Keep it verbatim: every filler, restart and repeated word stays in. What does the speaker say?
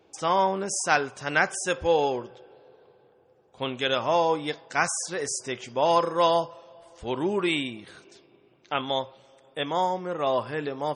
سان سلطنت سپرد، کنگره های قصر استکبار را فرو ریخت. اما امام راحل ما